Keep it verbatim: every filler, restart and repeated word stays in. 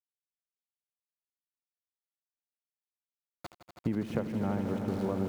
Hebrews chapter nine, verses eleven